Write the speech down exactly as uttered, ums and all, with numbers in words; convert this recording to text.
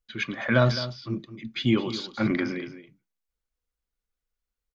zwischen Hellas und Epirus angesehen.